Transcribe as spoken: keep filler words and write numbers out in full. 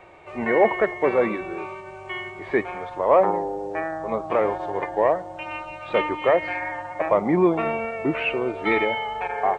Ими ох, как позавидуют. И с этими словами он отправился в Аркуа писать указ о помиловании бывшего зверя